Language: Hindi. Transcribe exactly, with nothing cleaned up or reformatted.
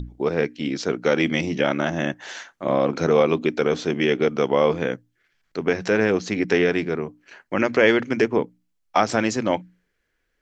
वो है कि सरकारी में ही जाना है, और घर वालों की तरफ से भी अगर दबाव है तो बेहतर है उसी की तैयारी करो। वरना प्राइवेट में देखो, आसानी से नौकरी